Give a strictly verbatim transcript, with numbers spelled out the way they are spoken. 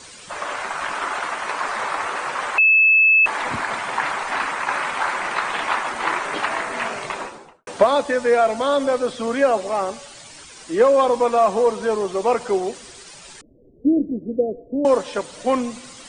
پاتې د ارمان د سوري افغان یو ور به لاهور زیر و زبر کوو چېرته چې دا تور شپخون